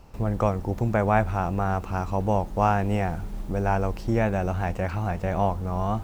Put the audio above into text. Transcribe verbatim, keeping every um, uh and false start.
วันก่อนกูเพิ่งไปไหว้พระมาพระเขาบอกว่าเนี่ยเวลาเราเครียดอะเราหายใจเข้าหายใจออกเนาะ